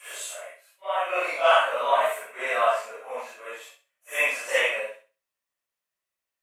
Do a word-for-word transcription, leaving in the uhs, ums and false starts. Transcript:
Just strange. Like looking back at life and realising the point at which things are taken